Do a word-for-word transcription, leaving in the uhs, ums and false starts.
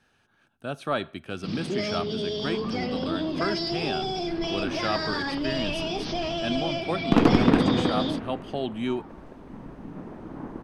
That's right, because a mystery shop is a great tool to learn firsthand what a shopper experiences. And more importantly, mystery shops help hold you